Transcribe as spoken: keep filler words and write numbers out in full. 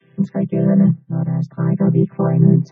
Husk ikke gælderne, når der er stræk og vi ikke får endnu en